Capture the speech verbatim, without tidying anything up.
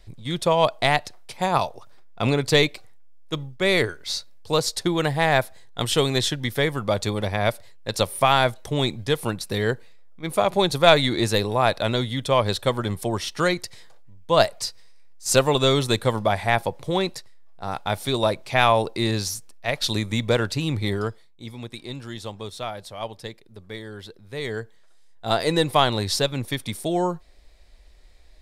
Utah at Cal. I'm going to take the Bears plus two and a half. I'm showing they should be favored by two and a half. That's a five-point difference there. I mean, five points of value is a lot. I know Utah has covered in four straight, but several of those they covered by half a point. Uh, I feel like Cal is actually the better team here, even with the injuries on both sides. So I will take the Bears there. Uh, and then finally, seven fifty-four.